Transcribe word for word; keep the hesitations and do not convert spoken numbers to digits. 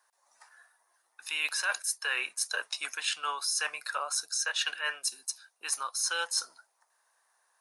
The exact date that the original semicar succession ended is not certain.